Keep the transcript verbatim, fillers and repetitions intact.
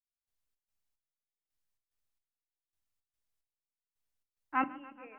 আমি এই যে